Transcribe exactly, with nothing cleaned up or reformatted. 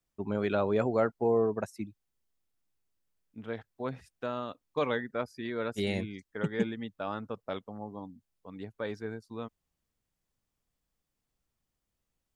me voy, la voy a jugar por Brasil. Respuesta correcta, sí, Bien. Brasil. Creo que limitaba en total como con, con diez países de Sudamérica.